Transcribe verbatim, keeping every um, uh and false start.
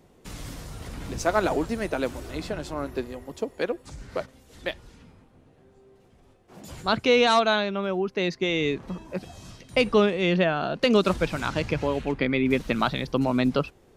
Le sacan la Ultimate a Lemon Nation, eso no lo he entendido mucho, pero bueno, bien. Más que ahora no me guste es que... He, o sea, tengo otros personajes que juego porque me divierten más en estos momentos.